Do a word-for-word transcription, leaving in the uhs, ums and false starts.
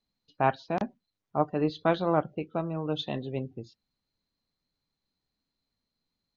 ajustar-se al que disposa l'article mil dos-cents vint-i-sis.